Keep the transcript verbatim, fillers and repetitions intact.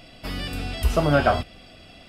Someone heard that.